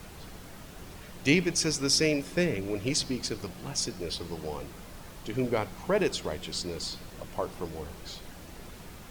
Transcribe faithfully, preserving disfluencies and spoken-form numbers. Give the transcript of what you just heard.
David says the same thing when he speaks of the blessedness of the one to whom God credits righteousness apart from works.